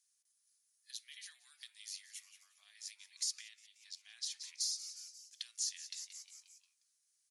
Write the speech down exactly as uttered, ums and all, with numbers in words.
His major work in these years was revising and expanding his masterpiece, the Dunciad.